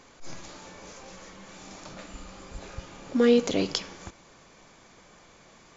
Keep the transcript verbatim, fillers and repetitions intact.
мои треки